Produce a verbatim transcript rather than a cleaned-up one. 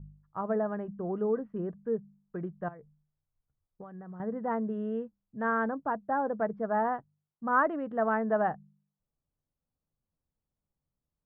அவள் அவனை தோளோடு சேர்த்து பிடித்தாள். உன்ன மாதிரி தாண்டி, நானும் பத்தாவது படிச்சவ, மாடி வீட்டுல வாழ்ந்தவ.